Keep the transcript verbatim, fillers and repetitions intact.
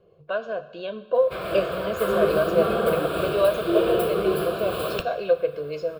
pasatiempo es necesario hacerlo. Por ejemplo, yo hace poco entendí lo que es música y lo que tú dices,